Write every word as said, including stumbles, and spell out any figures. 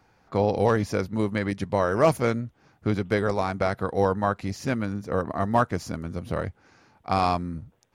or he says move maybe Jabari Ruffin, who's a bigger linebacker, or Marquise Simmons, or, or Marcus Simmons, I'm sorry. Um,